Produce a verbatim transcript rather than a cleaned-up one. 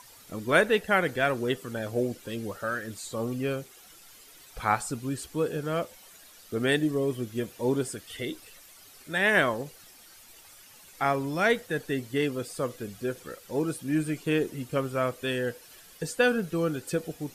I'm glad they kind of got away from that whole thing with her and Sonya possibly splitting up. But Mandy Rose would give Otis a cake. Now, I like that they gave us something different. Otis' music hit. He comes out there. Instead of doing the typical